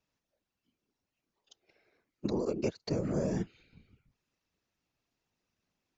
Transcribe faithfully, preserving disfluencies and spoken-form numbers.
блогер тв